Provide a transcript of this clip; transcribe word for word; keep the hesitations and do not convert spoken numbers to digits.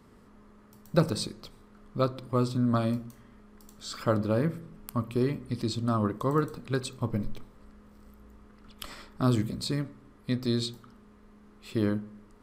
dataset. That was in my hard drive. Okay, it is now recovered. Let's open it. As you can see, it is here